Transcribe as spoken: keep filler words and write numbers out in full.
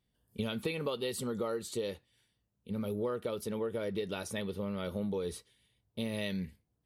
You know, I'm thinking about this in regards to, you know, my workouts and a workout I did last night with one of my homeboys. And